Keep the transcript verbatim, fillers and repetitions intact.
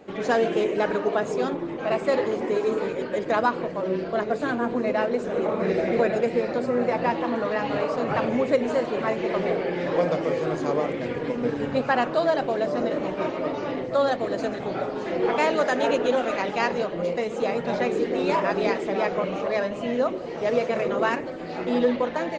Tú sabes que la preocupación para hacer este, el, el trabajo con, con las personas más vulnerables, y bueno, desde, entonces desde acá estamos logrando eso, estamos muy felices de firmar este convenio. ¿Cuántas personas abarca este convenio? Es para toda la población del Junco, toda la población del Junco. Acá hay algo también que quiero recalcar, digo, como yo te decía, esto ya existía, había, se, había, se había vencido y había que renovar, y lo importante